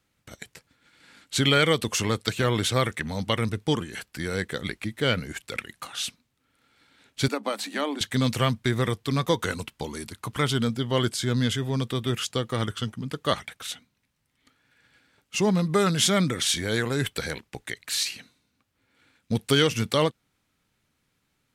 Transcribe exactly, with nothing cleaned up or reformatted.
päitä. Sillä erotuksella, että Hjallis Harkimo on parempi purjehtija eikä likikään yhtä rikas. Sitä paitsi Hjalliskin on Trumpiin verrattuna kokenut poliitikko, presidentin valitsijamies jo vuonna tuhatyhdeksänsataakahdeksankymmentäkahdeksan. Suomen Bernie Sandersia ei ole yhtä helppo keksiä. Mutta jos nyt alkaa